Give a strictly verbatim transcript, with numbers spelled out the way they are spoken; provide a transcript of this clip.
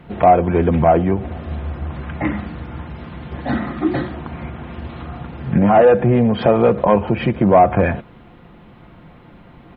तालिबुल इल्म भाइयों, निहायत ही मुसर्रत और खुशी की बात है